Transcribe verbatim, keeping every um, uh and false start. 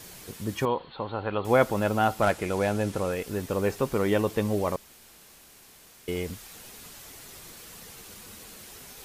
De hecho, o sea, se los voy a poner nada más para que lo vean dentro de, dentro de esto, pero ya lo tengo guardado. Eh,